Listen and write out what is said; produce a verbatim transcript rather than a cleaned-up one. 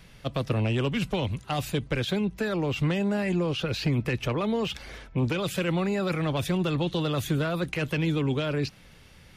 La patrona y el obispo hace presente a los MENA y los sin techo. Hablamos de la ceremonia de renovación del voto de la ciudad que ha tenido lugar este